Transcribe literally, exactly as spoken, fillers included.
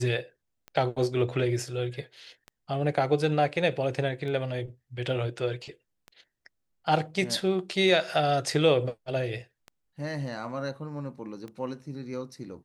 যে কাগজগুলো খুলে গেছিল আর কি। আর মানে কাগজের না কিনে পলিথিনের কিনলে মানে বেটার হয়তো আর কি। আর হ্যাঁ কিছু কি আহ, ছিল মেলায়? হ্যাঁ হ্যাঁ, আমার এখন মনে পড়লো যে পলিথিনের ইয়েও ছিল।